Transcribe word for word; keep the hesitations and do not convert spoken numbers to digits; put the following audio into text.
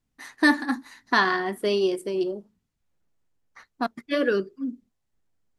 हाँ, सही है, सही है। हाँ, श्योर हो तुम?